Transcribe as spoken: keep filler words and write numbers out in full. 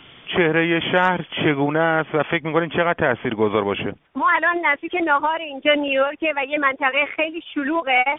چهره شهر چگونه است و فکر می‌کنین چقدر تاثیرگذار باشه؟ ما الان نزدیک ناهار اینجا نیویورک و یه منطقه خیلی شلوغه